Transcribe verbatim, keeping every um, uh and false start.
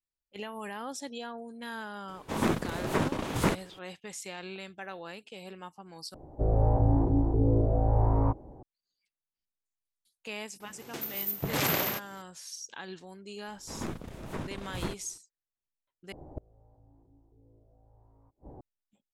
Elaborado sería una, un caldo que es re especial en Paraguay, que es el más famoso, que es básicamente unas albóndigas de maíz. De,